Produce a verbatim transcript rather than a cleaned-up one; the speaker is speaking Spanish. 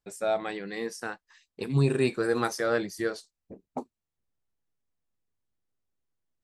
salsa, mayonesa. Es muy rico, es demasiado delicioso.